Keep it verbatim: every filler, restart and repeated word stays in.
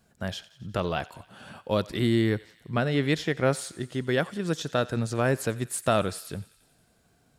знаєш, далеко. От, і в мене є вірш якраз, який би я хотів зачитати, називається «Від старості».